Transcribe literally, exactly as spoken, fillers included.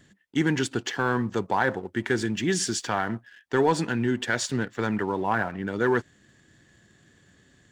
even just the term the Bible, because in Jesus's time, there wasn't a New Testament for them to rely on. You know, there were